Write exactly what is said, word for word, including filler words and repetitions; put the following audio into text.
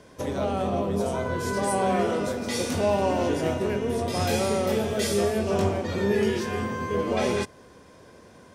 The clouds, the stars, the falls eclipsed by earth, yellow and green, the white.